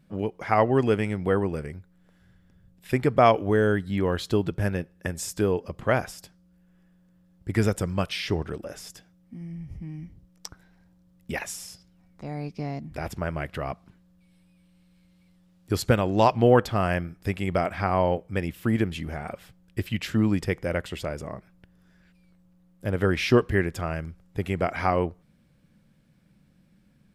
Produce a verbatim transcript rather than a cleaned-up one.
wh- how we're living and where we're living. Think about where you are still dependent and still oppressed, because that's a much shorter list. Mm-hmm. Yes. Very good. That's my mic drop. You'll spend a lot more time thinking about how many freedoms you have if you truly take that exercise on. And a very short period of time thinking about how